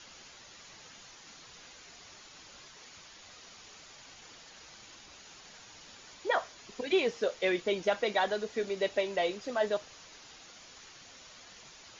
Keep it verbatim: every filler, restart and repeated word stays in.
Não, por isso, eu entendi a pegada do filme independente, mas eu